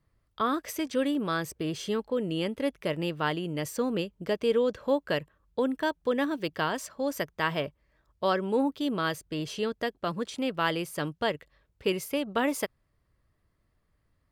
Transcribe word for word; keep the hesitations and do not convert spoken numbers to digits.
आँख से जुड़ी मांसपेशियों को नियंत्रित करने वाली नसों में गतिरोध होकर उनका पुनःविकास हो सकता है और मुंह की मांसपेशियों तक पहुँचने वाले संपर्क फिर से बढ़ सकते हैं।